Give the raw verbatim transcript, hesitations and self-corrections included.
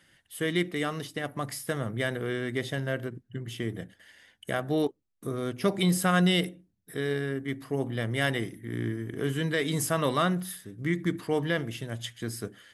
Söyleyip de yanlış da yapmak istemem. Yani e, geçenlerde duyduğum bir şeydi. Ya bu e, çok insani e, bir problem. Yani e, özünde insan olan büyük bir problem işin açıkçası.